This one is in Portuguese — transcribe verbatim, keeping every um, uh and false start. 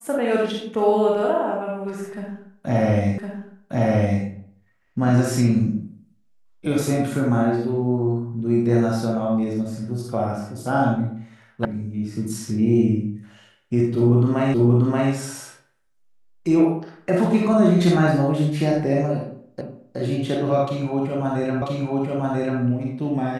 Também Ouro de Tolo, adorava a música. É, é, mas assim, eu sempre fui mais do, do internacional mesmo, assim, dos clássicos, sabe? A C/D C e tudo, mas eu. É porque quando a gente é mais novo, a gente é até. A gente é do rock and roll de uma maneira, rock and roll de uma maneira muito mais.